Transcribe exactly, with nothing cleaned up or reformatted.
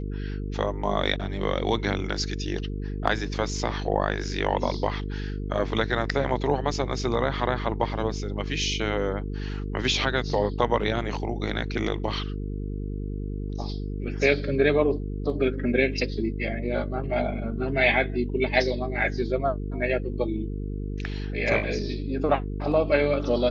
فما يعني وجهة لناس كتير، عايز يتفسّح وعايز يقعد على البحر، آآ فلكن هتلاقي مطروح مثلًا الناس اللي رايحة، رايحة البحر بس، ما فيش ما فيش حاجة تعتبر يعني خروج هناك إلا البحر. صح. بس هي اسكندرية برضه تفضل اسكندرية في الحتة دي، يعني هي مهما مهما يعدّي كل حاجة ومهما يعدّي الزمن هي هتفضل طب هي يطرح لها في أي وقت والله.